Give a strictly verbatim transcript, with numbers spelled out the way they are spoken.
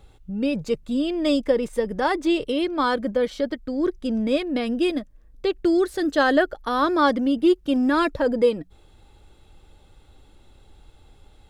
में जकीन नेईं करी सकदा जे एह् मार्गदर्शत टूर किन्ने मैंह्गे न ते टूर संचालक आम आदमी गी किन्ना ठगदे न।